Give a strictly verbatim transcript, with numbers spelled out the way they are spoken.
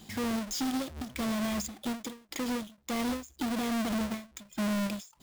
chile y calabaza, entre otros vegetales y gran variedad de flores.